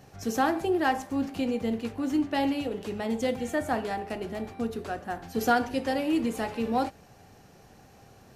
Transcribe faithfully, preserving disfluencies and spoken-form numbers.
सुशांत सिंह राजपूत के निधन के कुछ दिन पहले ही उनके मैनेजर दिशा सालियान का निधन हो चुका था। सुशांत की तरह ही दिशा की मौत